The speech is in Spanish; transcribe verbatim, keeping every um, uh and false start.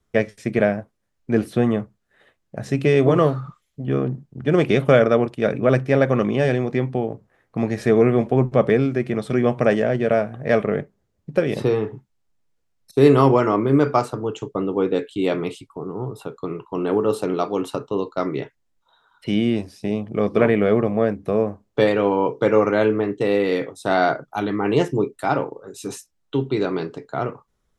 que sí que era del sueño. Así que Uf, bueno, yo, yo no me quejo, la verdad, porque igual activan la economía y al mismo tiempo como que se vuelve un poco el papel de que nosotros íbamos para allá y ahora es al revés. Está sí, bien. sí, no, bueno, a mí me pasa mucho cuando voy de aquí a México, ¿no? O sea, con, con euros en la bolsa todo cambia, Sí, sí, los dólares y ¿no? los euros mueven todo. Pero, pero realmente, o sea, Alemania es muy caro, es estúpidamente caro.